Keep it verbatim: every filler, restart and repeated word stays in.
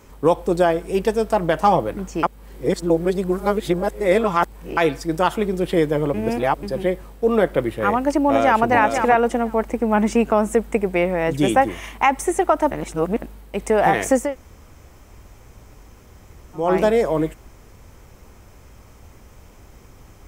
রক্ত যায়, এইটাতে তার ব্যথা হবে না। কিন্তু আসলে কিন্তু সে সে অন্য একটা বিষয়। আমার কাছে মনে হয় আমাদের আজকের আলোচনার পর থেকে মানুষ এই কনসেপ্ট থেকে বের হয়ে আসবে। স্যার অ্যাবসেসের কথা একটু অ্যাবসেসের মলদারে অনেক